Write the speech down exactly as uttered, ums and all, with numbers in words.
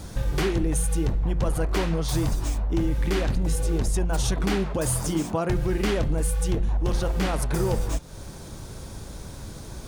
вылезти, не по закону жить и грех нести. Все наши глупости, порывы ревности ложат нас в гроб.